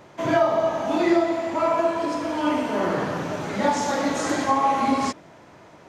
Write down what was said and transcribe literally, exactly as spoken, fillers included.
Bill, William Crawford is the money for it. Yes, I can say all these.